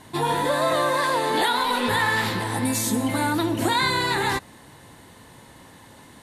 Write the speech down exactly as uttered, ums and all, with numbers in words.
너와 나, 나는 수많은